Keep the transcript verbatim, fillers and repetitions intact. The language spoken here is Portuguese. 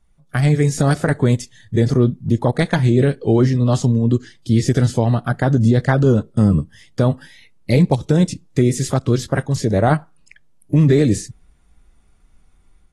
A reinvenção é frequente dentro de qualquer carreira hoje no nosso mundo que se transforma a cada dia, a cada ano. Então, é importante ter esses fatores para considerar. Um deles